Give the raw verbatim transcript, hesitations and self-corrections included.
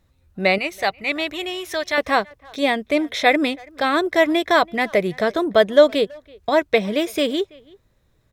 मैंने सपने में भी नहीं सोचा था कि अंतिम क्षण में काम करने का अपना तरीका तुम बदलोगे और पहले से ही।